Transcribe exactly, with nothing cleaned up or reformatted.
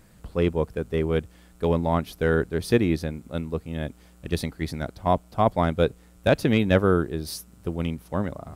playbook that they would go and launch their their cities and, and looking at uh, just increasing that top top line. But that to me never is the winning formula.